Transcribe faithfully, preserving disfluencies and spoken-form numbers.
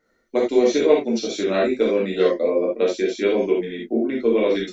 L'actuació del concessionari que doni lloc a la depreciació del domini públic o de les